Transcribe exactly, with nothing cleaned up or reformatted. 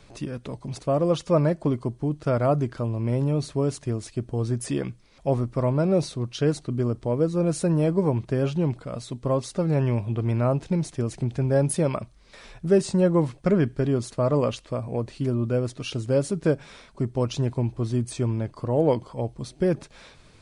je tokom stvaralaštva nekoliko puta radikalno menjao svoje stilske pozicije. Ove promene su često bile povezane sa njegovom težnjom ka suprotstavljanju dominantnim stilskim tendencijama. Već njegov prvi period stvaralaštva od hiljadu devetsto šezdesete. koji počinje kompozicijom Nekrolog, opus pet,